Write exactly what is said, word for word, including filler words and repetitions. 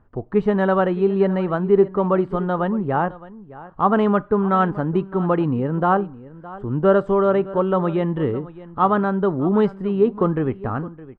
பொக்கிஷ நிலவரையில் என்னை வந்திருக்கும்படி சொன்னவன் யார்? அவனை மட்டும் நான் சந்திக்கும்படி நேர்ந்தால் சுந்தர சோழரை கொல்ல முயன்று அவன் அந்த ஊமை ஸ்திரீயை கொன்றுவிட்டான்.